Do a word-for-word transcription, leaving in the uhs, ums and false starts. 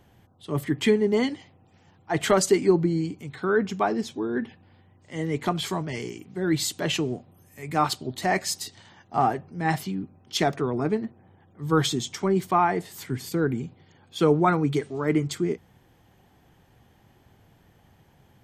So if you're tuning in, I trust that you'll be encouraged by this word. And it comes from a very special gospel text, uh, Matthew chapter eleven, verses twenty-five through thirty. So why don't we get right into it?